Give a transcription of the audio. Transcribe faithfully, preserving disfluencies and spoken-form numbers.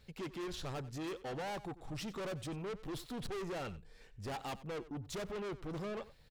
কেকের সাহায্যে অবাক ও খুশি করার জন্য প্রস্তুত হয়ে যান, যা আপনার উদযাপনের প্রধান